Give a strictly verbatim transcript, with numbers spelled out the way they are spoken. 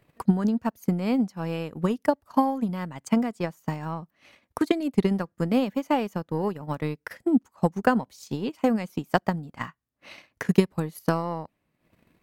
굿모닝 팝스는 저의 웨이크업 콜이나 마찬가지였어요. 꾸준히 들은 덕분에 회사에서도 영어를 큰 거부감 없이 사용할 수 있었답니다. 그게 벌써